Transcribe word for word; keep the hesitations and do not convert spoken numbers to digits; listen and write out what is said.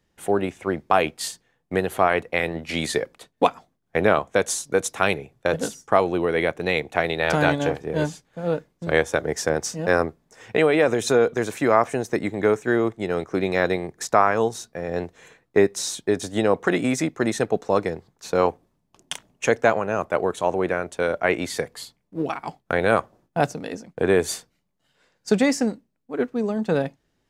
forty-three bytes minified and gzipped. Wow. I know. That's that's tiny. That's probably where they got the name, tinynav dot j s. Yes. Yeah, got it. So I guess that makes sense. Yeah. Um, anyway, yeah, there's a there's a few options that you can go through, you know, including adding styles, and it's it's you know pretty easy, pretty simple plugin. So check that one out. That works all the way down to I E six. Wow. I know. That's amazing. It is. So Jason, what did we learn today?